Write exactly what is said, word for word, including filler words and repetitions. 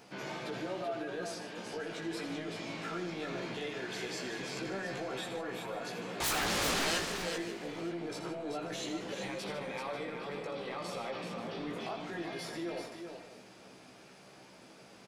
To build onto this, we're introducing new premium gaiters this year. This is a very important story for us. Including this cool leather sheet that has kind of an alligator print on the outside. We've upgraded the steel